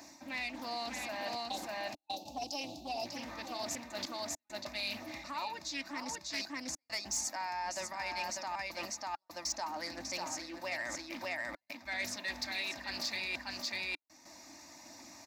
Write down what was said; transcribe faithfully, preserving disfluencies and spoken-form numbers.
my own horse and, horse and I don't well I don't with horses and horses and me. How would you kind of would you kind of say uh, the riding uh, the style, riding style, the style and the things that you wear, that you wear, very sort of trade country country.